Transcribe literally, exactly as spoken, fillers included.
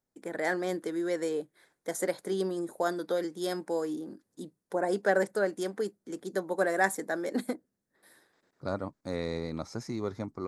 que realmente vive de, de hacer streaming, jugando todo el tiempo y, y por ahí perdés todo el tiempo y le quita un poco la gracia también. Claro, eh, no sé si, por ejemplo,